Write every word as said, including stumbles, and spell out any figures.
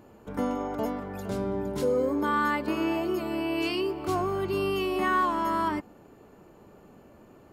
তোমারে